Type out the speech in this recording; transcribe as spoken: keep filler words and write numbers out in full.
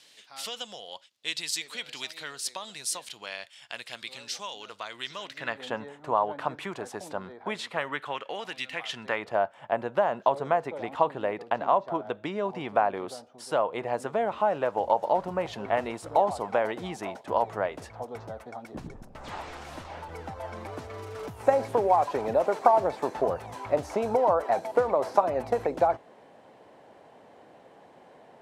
Furthermore, it is equipped with corresponding software and can be controlled by remote connection to our computer system, which can record all the detection data and then automatically calculate and output the B O D values. So it has a very high level of automation and is also very easy to operate. Thanks for watching another progress report, and see more at thermoscientific dot com.